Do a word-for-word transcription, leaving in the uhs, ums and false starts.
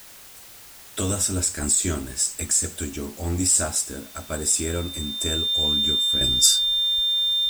Todas las canciones, excepto Your Own Disaster, aparecieron en Tell All Your Friends.